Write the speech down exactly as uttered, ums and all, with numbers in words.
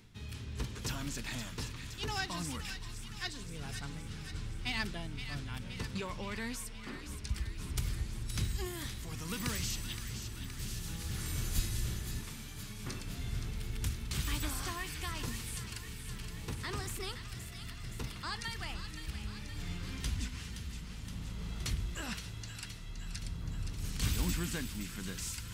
The time is at hand. You know, I just, Onward. I just realized something. And I'm done. Oh, not done. Your orders? For the liberation. By the stars' guidance. I'm listening. On my way. Don't resent me for this.